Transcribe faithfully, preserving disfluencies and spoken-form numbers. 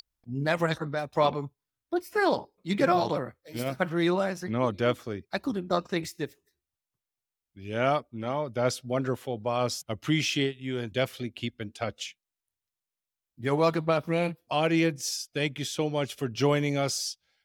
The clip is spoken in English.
never had a bad problem. But still, you get older and yeah. start realizing. No, definitely. I could have done things different. Yeah, no, that's wonderful, boss. Appreciate you and definitely keep in touch. You're welcome, my friend. Audience, thank you so much for joining us.